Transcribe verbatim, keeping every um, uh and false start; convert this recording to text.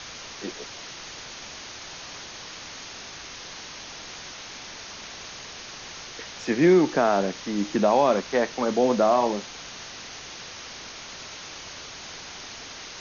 Você viu, cara, que, que da hora, que é como é bom dar aula?